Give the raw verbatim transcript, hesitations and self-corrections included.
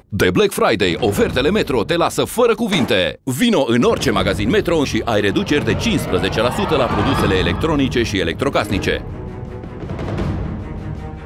De Black Friday, ofertele Metro te lasă fără cuvinte! Vino în orice magazin Metro și ai reduceri de cincisprezece la sută la produsele electronice și electrocasnice.